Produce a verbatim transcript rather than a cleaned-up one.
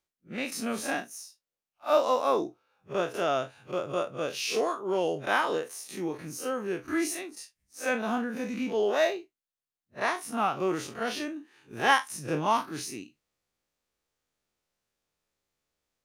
Makes no sense. Oh, oh, oh, but, uh, but, but, but short roll ballots to a conservative precinct, send one hundred fifty people away? That's not voter suppression. That's democracy.